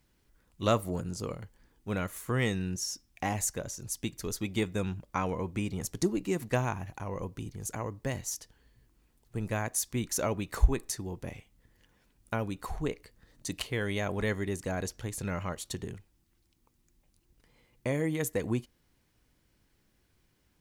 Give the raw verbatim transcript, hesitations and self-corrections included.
loved ones or when our friends ask us and speak to us, we give them our obedience. But do we give God our obedience, our best? When God speaks, are we quick to obey? Are we quick to carry out whatever it is God has placed in our hearts to do? Areas that we